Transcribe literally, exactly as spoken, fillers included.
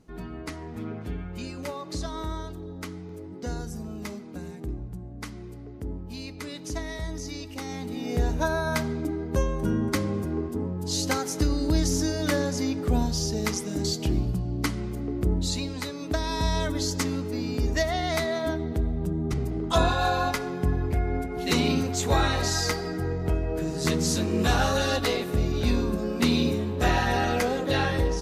He walks on, doesn't look back. He pretends he can't hear her. Starts to whistle as he crosses the street. Seems embarrassed to be there. Oh, think twice, 'cause it's another day for you and me in paradise.